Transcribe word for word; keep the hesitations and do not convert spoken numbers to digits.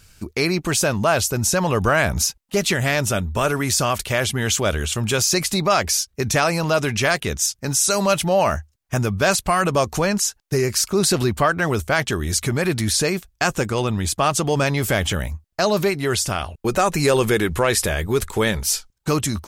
eighty percent less than similar brands. Get your hands on buttery soft cashmere sweaters from just sixty bucks, Italian leather jackets, and so much more. And the best part about Quince, they exclusively partner with factories committed to safe, ethical, and responsible manufacturing. Elevate your style without the elevated price tag with Quince. Go to